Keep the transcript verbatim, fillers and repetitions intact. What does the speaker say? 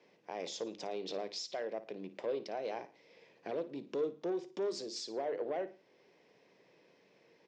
Aye, sometimes I like to start up in me pint, aye, aye. I look me bu- both buzzes, where, where